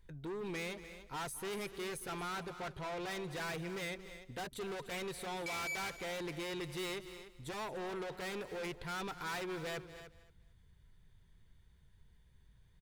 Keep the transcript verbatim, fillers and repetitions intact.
दू में आसेह के समाद पठौलनि जाहिमे डच लोकनि सँ वादा कयल गेल जे जँ ओ लोकनि ओहिठाम आबि